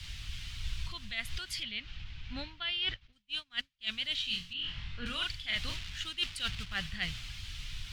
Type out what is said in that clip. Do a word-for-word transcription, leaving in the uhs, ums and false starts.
খুব ব্যস্ত ছিলেন মুম্বাইয়ের উদীয়মান ক্যামেরা শিল্পী রোড খ্যাত সুদীপ চট্টোপাধ্যায়।